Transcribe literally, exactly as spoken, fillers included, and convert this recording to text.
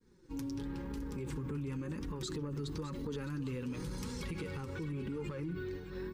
ये फ़ोटो लिया मैंने और उसके बाद दोस्तों आपको जाना है लेयर में। ठीक है, आपको वीडियो फाइल